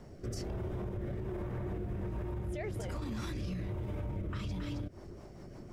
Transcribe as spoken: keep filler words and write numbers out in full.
Seriously. What's going on here? Aiden, Aiden.